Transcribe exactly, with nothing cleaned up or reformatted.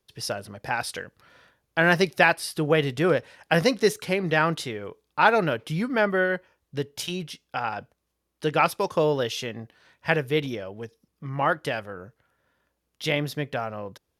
besides my pastor. And I think that's the way to do it. I think this came down to, I don't know, do you remember the T uh, the Gospel Coalition had a video with Mark Dever, James MacDonald,